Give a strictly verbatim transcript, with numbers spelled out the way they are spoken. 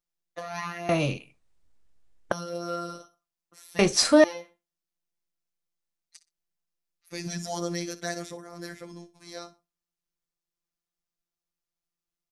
对，翡翠，翡翠做的那个戴在手上那是什么东西呀？